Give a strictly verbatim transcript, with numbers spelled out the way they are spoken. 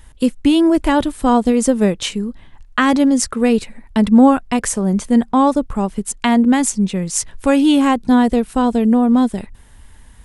If being without a father is a virtue, Adam is greater and more excellent than all the prophets and messengers, for he had neither father nor mother.